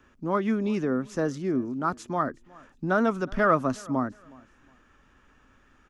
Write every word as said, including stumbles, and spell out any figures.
Nor you neither, says you, not smart. None of the pair of us smart.